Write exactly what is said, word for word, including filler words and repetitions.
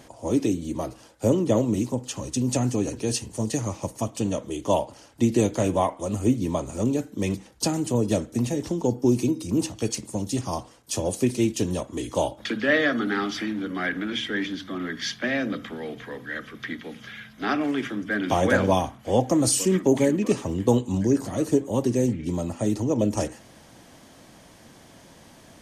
海地移民享有美國財政贊助人嘅情況之下合法進入美國。呢啲嘅計劃允許移民響一名贊助人並且係通過背景檢查嘅情況之下坐飛機進入美國。Today I'm announcing that my administration is going to expand the parole program for people not only from Venezuela。拜登話：我今日宣布嘅呢啲行動唔會解決我哋嘅移民系統嘅問題。